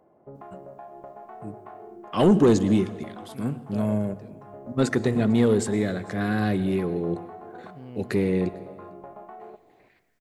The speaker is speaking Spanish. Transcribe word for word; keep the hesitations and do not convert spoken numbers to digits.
aún puedes vivir, digamos, ¿no? No, no es que tenga miedo de salir a la calle o, o que